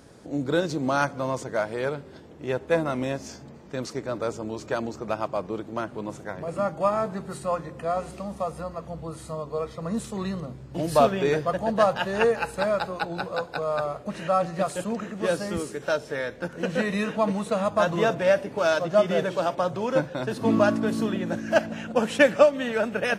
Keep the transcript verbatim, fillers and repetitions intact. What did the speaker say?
Um grande marco da nossa carreira e eternamente temos que cantar essa música, que é a música da Rapadura que marcou nossa carreira. Mas aguarde o pessoal de casa, estamos fazendo a composição agora que chama Insulina. Combater. Para combater, certo, o, a, a quantidade de açúcar que vocês de açúcar, tá certo. ingeriram com a música Rapadura. A diabetes, com a adquirida com a Rapadura, vocês combatem com a insulina. Vou chegar ao meio, André.